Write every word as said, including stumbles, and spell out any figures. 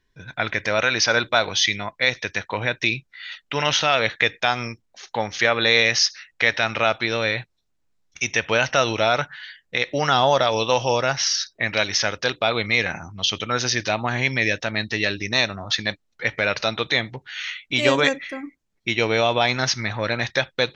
al que te va a realizar el pago, sino este te escoge a ti, tú no sabes qué tan confiable es, qué tan rápido es, y te puede hasta durar eh, una hora o dos horas en realizarte el pago. Y mira, nosotros necesitamos es inmediatamente ya el dinero, ¿no? Sin e- esperar tanto tiempo. Y Sí, yo ve, exacto. y yo veo a Binance mejor en este aspecto